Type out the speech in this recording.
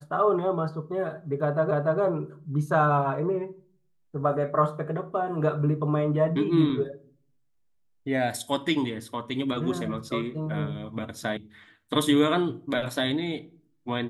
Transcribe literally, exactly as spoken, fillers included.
tahun ya masuknya, dikata-katakan bisa ini sebagai prospek ke depan, nggak beli pemain jadi gitu Mm-mm. ya. Ya, scouting dia, scoutingnya bagus Ya, emang sih scoutingnya. eh, Barca. Terus juga kan Barca ini pemain